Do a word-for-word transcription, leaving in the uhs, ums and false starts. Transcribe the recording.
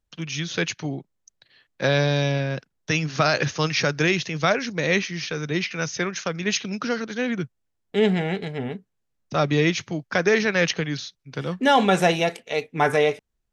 disso é tipo. É, tem va- falando de xadrez, tem vários mestres de xadrez que nasceram de famílias que nunca jogaram xadrez na vida. Uhum, uhum. Sabe? E aí, tipo, cadê a genética nisso? Entendeu? Não, mas aí é, é- mas aí é